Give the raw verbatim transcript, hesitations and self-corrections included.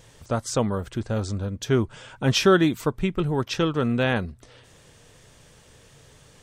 that summer of two thousand two. And surely for people who were children then,